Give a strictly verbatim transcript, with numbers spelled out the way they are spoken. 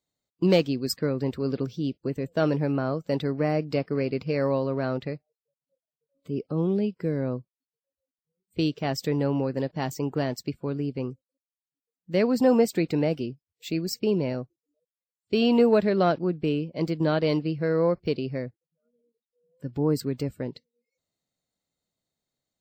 Meggie was curled into a little heap with her thumb in her mouth and her rag-decorated hair all around her. The only girl. Fee cast her no more than a passing glance before leaving. There was no mystery to Meggie. She was female. Fee knew what her lot would be, and did not envy her or pity her. The boys were different.